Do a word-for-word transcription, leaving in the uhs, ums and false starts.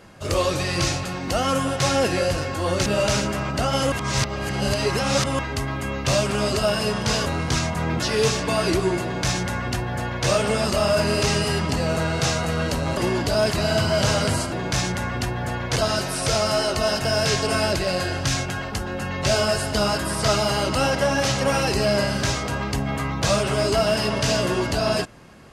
Остаться в этой траве, пожелай мне удачи.